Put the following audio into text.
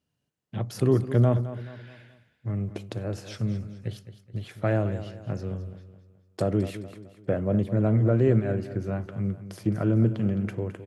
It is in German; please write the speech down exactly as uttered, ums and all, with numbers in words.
Absolut, genau. Und der ist schon echt nicht feierlich. Also dadurch werden wir nicht mehr lange überleben, ehrlich gesagt, und ziehen alle mit in den Tod.